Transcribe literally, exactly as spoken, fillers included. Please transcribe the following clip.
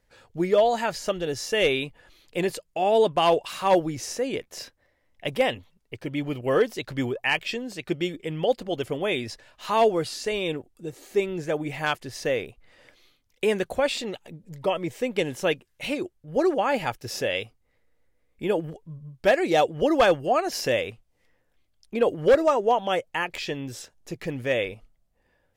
We all have something to say, and it's all about how we say it. Again, it could be with words, it could be with actions, it could be in multiple different ways, how we're saying the things that we have to say. And the question got me thinking, it's like, hey, what do I have to say? You know, better yet, what do I want to say? You know, what do I want my actions to convey?